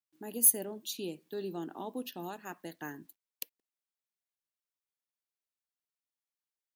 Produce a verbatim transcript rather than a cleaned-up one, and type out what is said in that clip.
مگه سرم چیه؟ دو لیوان آب و چهار حبه قند.